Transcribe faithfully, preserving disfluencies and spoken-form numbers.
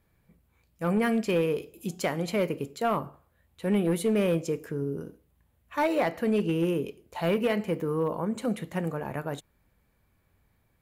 영양제 잊지 않으셔야 되겠죠? 저는 요즘에 이제 그 하이아토닉이 다육이한테도 엄청 좋다는 걸 알아가지고